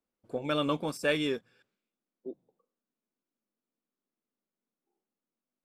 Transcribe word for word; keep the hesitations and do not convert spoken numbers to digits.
como ela não consegue.